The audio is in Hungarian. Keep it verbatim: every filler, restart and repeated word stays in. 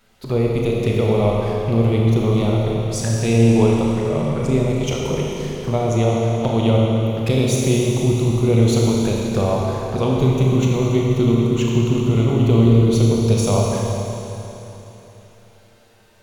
oda építették, ahol a norvég mitológiának a szentélyei voltak, meg az ilyenek, és akkor egy kvázi, ahogy a keresztény kultúrkör erőszakot tett az autentikus norvég mitológikus kultúrkörön, úgy, ahogy erőszakot tesz a